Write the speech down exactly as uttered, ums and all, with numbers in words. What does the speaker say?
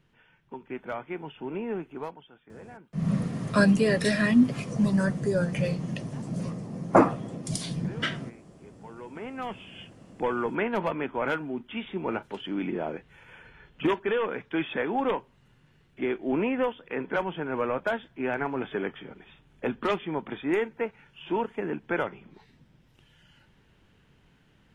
con que trabajemos unidos y que vamos hacia adelante. On the other hand, it may not be all right. Creo que, que por lo menos, por lo menos va a mejorar muchísimo las posibilidades. Yo creo, estoy seguro, que unidos entramos en el balotaje y ganamos las elecciones. El próximo presidente surge del peronismo.